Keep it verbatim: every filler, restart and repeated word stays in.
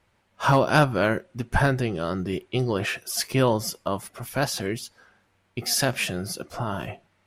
However, depending on the English skills of professors, exceptions apply.